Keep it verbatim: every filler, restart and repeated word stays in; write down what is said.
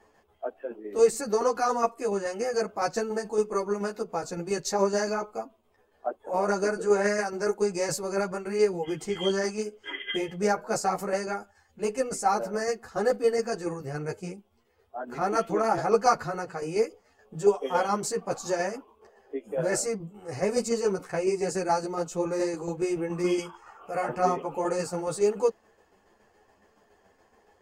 अच्छा जी। तो इससे दोनों काम आपके हो जाएंगे। अगर पाचन में कोई प्रॉब्लम है तो पाचन भी अच्छा हो जाएगा आपका। अच्छा। और अगर जो है अंदर कोई गैस वगैरह बन रही है वो भी ठीक हो जाएगी, पेट भी आपका साफ रहेगा। लेकिन साथ में खाने पीने का जरूर ध्यान रखिए, खाना थोड़ा हल्का खाना खाइए जो आराम से पच जाए। वैसी हैवी चीजें मत खाइए जैसे राजमा, छोले, गोभी, भिंडी, पराठा, पकोड़े, समोसे, इनको